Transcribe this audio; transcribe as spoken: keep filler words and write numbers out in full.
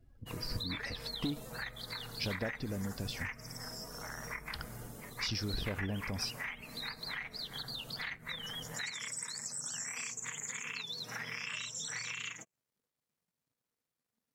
du F T, j'adapte la notation. Si je veux faire l'intensité.